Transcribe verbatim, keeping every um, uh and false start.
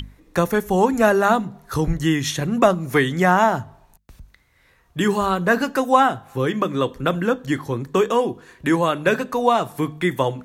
Cà phê phố Nha Lam không gì sánh bằng vị nha. Điều hòa Nagakawa với màng lọc năm lớp diệt khuẩn tối ưu. Điều hòa Nagakawa vượt kỳ vọng